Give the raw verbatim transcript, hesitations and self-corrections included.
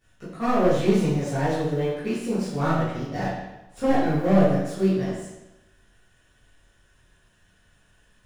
The caller was using his eyes with an increasing suavity that threatened more than sweetness.